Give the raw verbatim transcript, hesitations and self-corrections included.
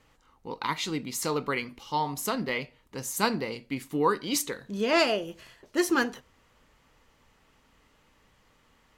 We'll actually be celebrating Palm Sunday, the Sunday before Easter. Yay! This month,